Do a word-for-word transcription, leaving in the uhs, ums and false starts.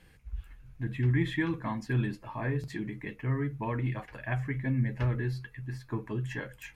The Judicial Council is the highest judicatory body of the African Methodist Episcopal Church.